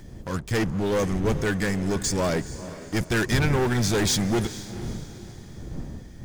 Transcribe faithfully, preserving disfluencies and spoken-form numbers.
are capable of and what their game looks like. If they're in an organization with